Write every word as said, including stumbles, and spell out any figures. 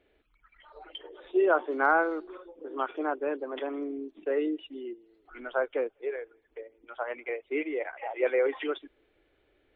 Sí, al final, pues imagínate, te meten seis y, y no sabes qué decir, es que no sabía ni qué decir y a, a día de hoy sigo sin